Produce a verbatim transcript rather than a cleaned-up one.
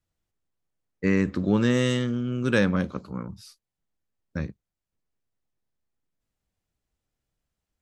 えっと、ごねんぐらい前かと思います。はい。